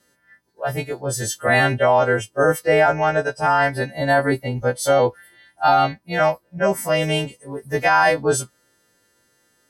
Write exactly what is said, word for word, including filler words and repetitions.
I think it was his granddaughter's birthday on one of the times and, and everything. But so, um, you know, no flaming. The guy was